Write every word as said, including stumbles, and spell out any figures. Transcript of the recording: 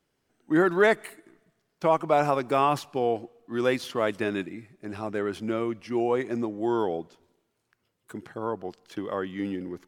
We heard Rick talk about how the gospel relates to identity and how there is no joy in the world comparable to our union with